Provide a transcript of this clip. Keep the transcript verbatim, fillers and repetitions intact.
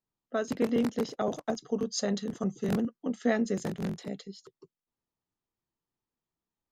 war sie gelegentlich auch als Produzentin von Filmen und Fernsehsendungen tätig.